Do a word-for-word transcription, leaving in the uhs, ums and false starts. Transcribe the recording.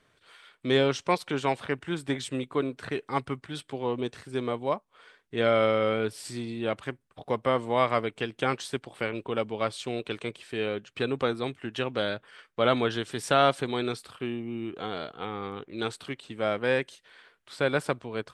Mais euh, je pense que j'en ferai plus dès que je m'y connaîtrai un peu plus pour euh, maîtriser ma voix. Et euh, si après, pourquoi pas voir avec quelqu'un, tu sais, pour faire une collaboration, quelqu'un qui fait euh, du piano par exemple, lui dire, ben voilà, moi j'ai fait ça, fais-moi une instru, un, un- une instru qui va avec. Tout ça, là, ça pourrait être